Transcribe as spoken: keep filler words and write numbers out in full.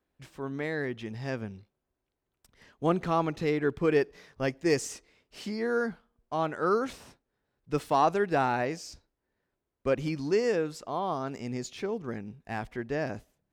for marriage in heaven. One commentator put it like this: here on earth, the father dies, but he lives on in his children after death.